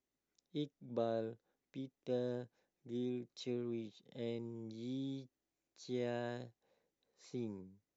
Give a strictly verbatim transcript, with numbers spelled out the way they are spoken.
Iqbal Peter Gilchrist and Yee Chia Hsing